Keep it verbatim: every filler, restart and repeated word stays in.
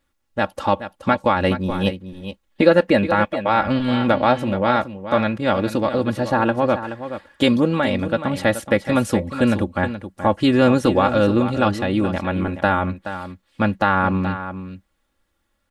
แล็ปท็อปมากกว่าอะไรอย่างนี้พี่ก็จะเปลี่ยนตามแบบว่าอืมแบบว่าสมมติว่าตอนนั้นพี่แบบรู้สึกว่าเออมันช้าๆแล้วเพราะแบบเกมรุ่นใหม่มันก็ต้องใช้สเปคที่มันสูงขึ้นนะถูกไหมพอพี่เริ่มรู้สึกว่าเออรุ่นที่เราใช้อยู่เนี่ยมันมันตามมันตาม